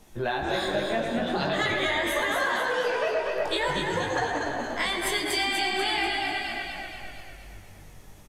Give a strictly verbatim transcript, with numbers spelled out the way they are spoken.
Classic, I guess not. Yes. Yeah. And today